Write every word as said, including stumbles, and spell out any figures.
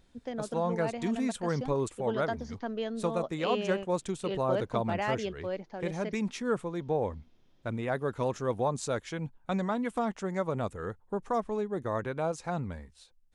as long as duties were imposed for revenue, so that the object was to supply the common treasury, it had been cheerfully borne, and the agriculture of one section and the manufacturing of another were properly regarded as handmaids.